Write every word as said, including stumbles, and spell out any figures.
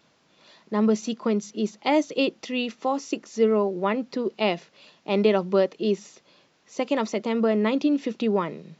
Number Sequence is S eight three four six zero one two F and date of birth is second of September nineteen fifty one.